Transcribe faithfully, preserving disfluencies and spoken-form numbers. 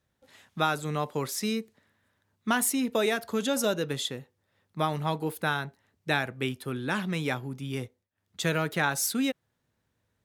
و از اونا پرسید مسیح باید کجا زاده بشه؟ و اونها گفتن در بیت لحم یهودیه، چرا که از سوی